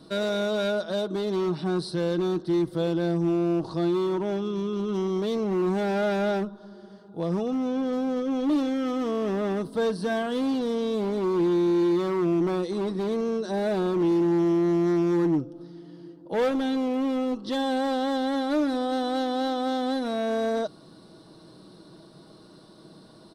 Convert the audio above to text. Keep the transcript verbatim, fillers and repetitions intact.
جاء بالحسنة فله خير منها وهم من فزع يومئذ آمنون ومن جاء